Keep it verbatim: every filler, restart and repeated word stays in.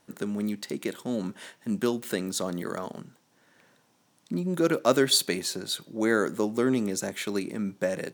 than when you take it home and build things on your own. And you can go to other spaces where the learning is actually embedded.